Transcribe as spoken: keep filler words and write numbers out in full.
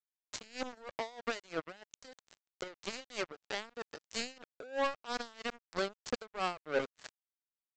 Team were already arrested. Their D N A was found at the scene or on items linked to the robbery.